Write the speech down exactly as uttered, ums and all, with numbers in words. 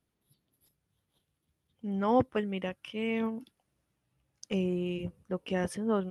No, pues mira que eh, lo que hacen los